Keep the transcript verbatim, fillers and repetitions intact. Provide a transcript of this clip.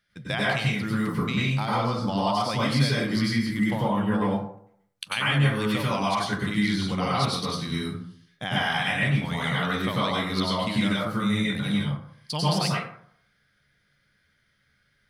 that came through for me. I wasn't lost. Like, like you said, it was easy for you to fall in your role. I never really felt lost or confused as what I was supposed to do at any point. I really felt like it was all queued up for me. And, you know, it's almost like